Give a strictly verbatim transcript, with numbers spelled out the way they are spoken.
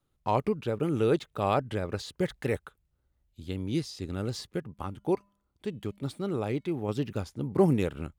Auto ڈرائیورن لٲج کار drivers پیٹھ کرٛیکھ ییٚمۍ یہ سگنلس پیٹھ بنٛد کوٚر تہٕ دیُتنس نہٕ لایٹہٕ وۄزٕج گژھنہٕ برٛۄنٛہہ نیرنہٕ۔